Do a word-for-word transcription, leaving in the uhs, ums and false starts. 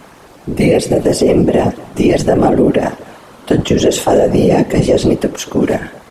Dies de desembre, dies de malura, tot just es fa de dia que ja és nit obscura.